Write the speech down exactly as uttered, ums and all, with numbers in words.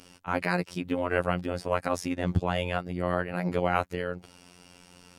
I got to keep doing whatever I'm doing. So like I'll see them playing out in the yard and I can go out there and